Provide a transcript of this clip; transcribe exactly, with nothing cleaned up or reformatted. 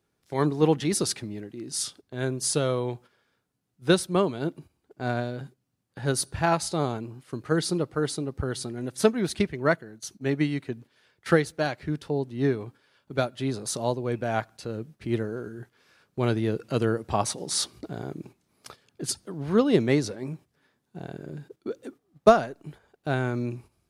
formed little Jesus communities. And so this moment uh, has passed on from person to person to person. And if somebody was keeping records, maybe you could trace back who told you about Jesus all the way back to Peter or one of the other apostles. Um, it's really amazing. Uh, but um,